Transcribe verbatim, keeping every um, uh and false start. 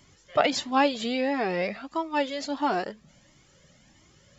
But it's Y G, right? How come Y G so hard?